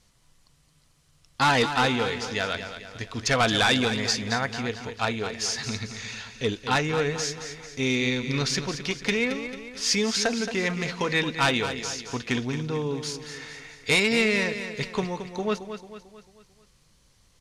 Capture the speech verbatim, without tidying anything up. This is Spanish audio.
Ah, el iOS, ya, ya. Te escuchaba el iOS y nada que ver con iOS. El iOS, eh, no sé por qué creo, sin usarlo, que es mejor el iOS, porque el Windows eh, es como... como